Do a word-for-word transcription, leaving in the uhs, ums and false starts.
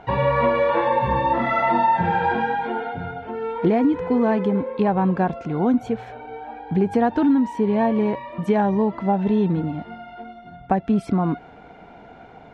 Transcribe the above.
Леонид Кулагин и Авангард Леонтьев в литературном сериале «Диалог во времени» по письмам